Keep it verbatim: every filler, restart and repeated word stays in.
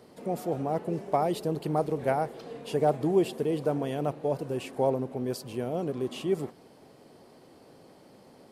Conformar com pais tendo que madrugar, chegar duas, três da manhã na porta da escola no começo de ano letivo.